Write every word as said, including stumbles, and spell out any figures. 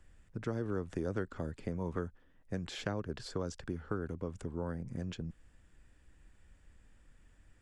The driver of the other car came over and shouted so as to be heard above the roaring engine.